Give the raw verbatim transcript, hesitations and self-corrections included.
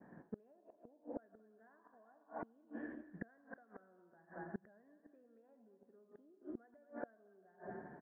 मैं खूब पढ़ूंगा और फिर धन कमाऊंगा। धन से मैं दूसरों की मदद करूंगा।